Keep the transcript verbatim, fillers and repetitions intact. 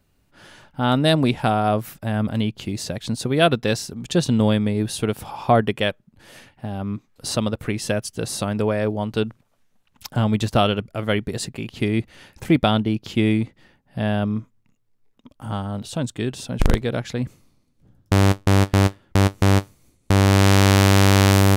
And then we have um, an E Q section. So we added this. It was just annoying me. It was sort of hard to get um, some of the presets to sound the way I wanted. And we just added a, a very basic E Q, three band E Q. Um, and it sounds good. Sounds very good, actually.